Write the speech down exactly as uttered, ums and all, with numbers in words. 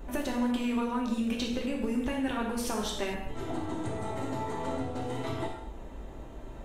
Жаман кийип алган кийим-кечектерге буюм дайындырууга көз салышты.